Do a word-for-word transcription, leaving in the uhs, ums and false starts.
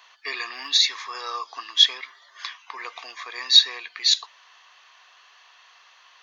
El anuncio fue dado a conocer por la Conferencia del Episcopado.